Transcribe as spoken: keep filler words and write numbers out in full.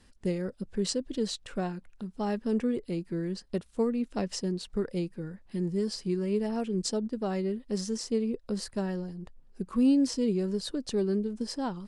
There, a precipitous tract of five hundred acres at forty-five cents per acre, and this he laid out and subdivided as the city of Skyland, the Queen City of the Switzerland of the South.